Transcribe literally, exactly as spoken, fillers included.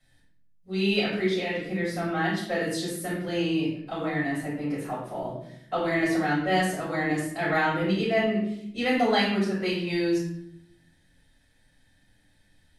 We appreciate educators so much, but it's just simply awareness, I think, is helpful. Awareness around this, awareness around maybe even even the language that they use